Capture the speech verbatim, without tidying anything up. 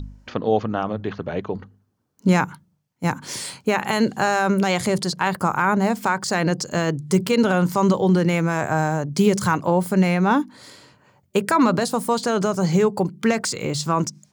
van overname dichterbij komt. Ja. Ja, ja en um, nou, jij geeft dus eigenlijk al aan, hè, vaak zijn het uh, de kinderen van de ondernemer uh, die het gaan overnemen. Ik kan me best wel voorstellen dat het heel complex is, want